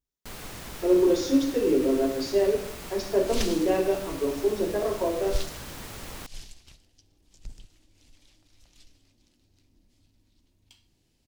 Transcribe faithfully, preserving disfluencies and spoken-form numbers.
La decoració exterior del gratacel ha estat emmotllada amb plafons de terracota